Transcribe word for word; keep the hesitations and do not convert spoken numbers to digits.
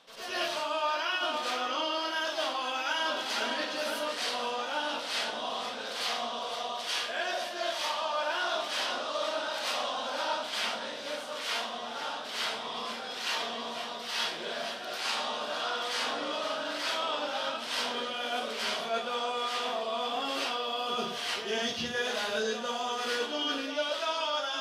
یک دل دار دنیا